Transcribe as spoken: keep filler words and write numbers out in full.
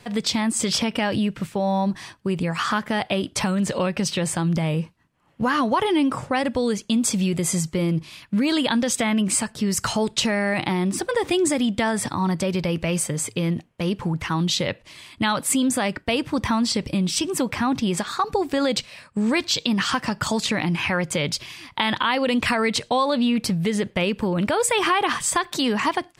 have the chance to check out you perform with your Haka Eight Tones Orchestra someday. Wow, what an incredible interview this has been. Really understanding Sakyu's culture and some of the things that he does on a day-to-day basis in Beipu Township. Now, it seems like Beipu Township in Hsinchu County is a humble village rich in Hakka culture and heritage. And I would encourage all of you to visit Beipu and go say hi to Sakyu. Have a